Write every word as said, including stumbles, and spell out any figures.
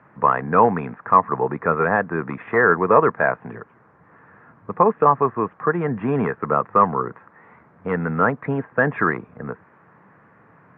by no means comfortable because it had to be shared with other passengers. The post office was pretty ingenious about some routes. In the nineteenth century, in the